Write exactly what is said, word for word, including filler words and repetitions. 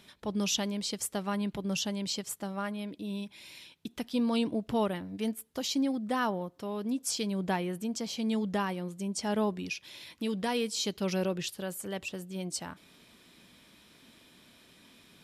podnoszeniem się, wstawaniem, podnoszeniem się, wstawaniem i, i takim moim uporem, więc to się nie udało, to nic się nie udaje, zdjęcia się nie udają, zdjęcia robisz, nie udaje ci się to, że robisz coraz lepsze zdjęcia.